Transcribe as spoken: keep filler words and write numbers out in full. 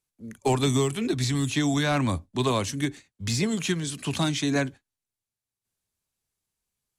orada gördün de bizim ülkeye uyar mı? Bu da var. Çünkü bizim ülkemizi tutan şeyler